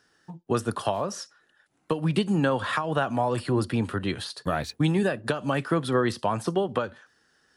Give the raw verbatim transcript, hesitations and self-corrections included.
was the cause, but we didn't know how that molecule was being produced. Right. We knew that gut microbes were responsible, but